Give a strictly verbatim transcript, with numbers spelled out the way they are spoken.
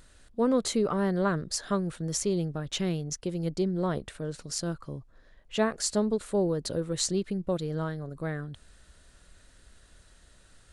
One or two iron lamps hung from the ceiling by chains, giving a dim light for a little circle. Jacques stumbled forwards over a sleeping body lying on the ground.